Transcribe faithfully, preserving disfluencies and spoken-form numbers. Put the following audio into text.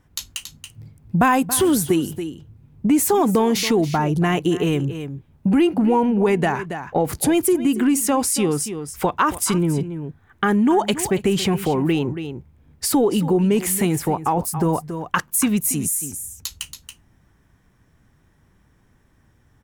By Tuesday, the sun don show by nine a m Bring warm weather of twenty degrees Celsius for afternoon and no expectation for rain, so e go make sense for outdoor activities.